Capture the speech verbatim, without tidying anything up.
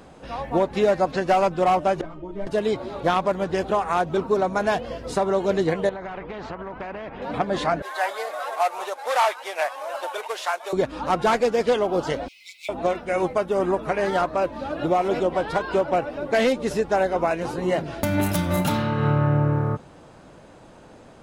वो थी सबसे ज्यादा दुरावता जहाँ गोलियां चली। यहाँ पर मैं देख रहा हूँ आज बिल्कुल अमन है, सब लोगों ने झंडे लगा रखे, सब लोग कह रहे हैं हमें शांति चाहिए और मुझे पूरा यकीन है कि बिल्कुल शांति होगी। आप जाके देखे लोगों से ऊपर जो लोग खड़े हैं यहाँ पर दीवारों के ऊपर, छत के ऊपर, कहीं किसी तरह का वायलेंस नहीं है।